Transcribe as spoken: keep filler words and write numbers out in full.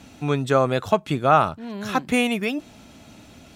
문점의 커피가 음. 카페인이 굉장히